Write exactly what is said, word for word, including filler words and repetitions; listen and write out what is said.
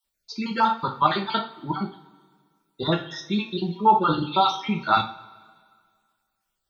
Liga verweigert und der stieg in die Oberliga Süd ab.